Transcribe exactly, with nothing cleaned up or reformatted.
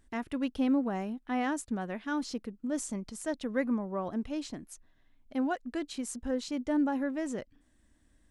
After we came away, I asked Mother how she could listen to such a rigmarole in patience, and what good she supposed she had done by her visit.